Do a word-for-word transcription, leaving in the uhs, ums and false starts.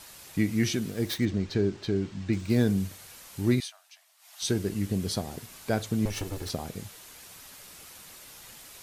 You you should, excuse me, to, to begin researching so that you can decide. That's when you should be deciding.